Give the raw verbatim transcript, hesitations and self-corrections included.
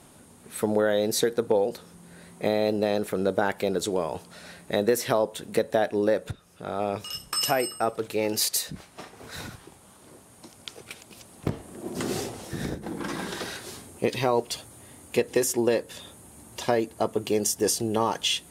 from where I insert the bolt, and then from the back end as well. And this helped get that lip uh, tight up against it helped get this lip tight up against this notch